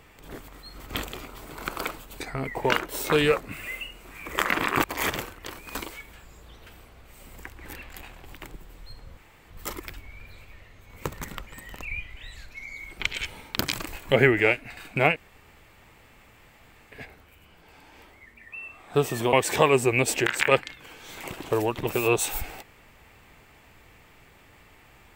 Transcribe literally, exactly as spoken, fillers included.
Can't quite see it. Oh, here we go. No. This has got nice colours in this jet spray. But look at this.